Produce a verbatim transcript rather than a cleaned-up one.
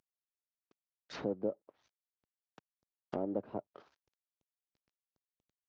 تصدق عندك حق.